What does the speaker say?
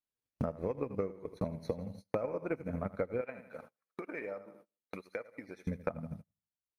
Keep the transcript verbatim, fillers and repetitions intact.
Nad wodą bełkocącą stała drewniana kawiarenka, w której jadł truskawki ze śmietaną.